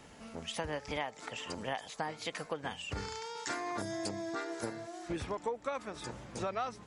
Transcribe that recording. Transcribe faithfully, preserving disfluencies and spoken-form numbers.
Šta da ti radi, kažem, snadit će kako znaš. Mi smo kao u kafesu, za nas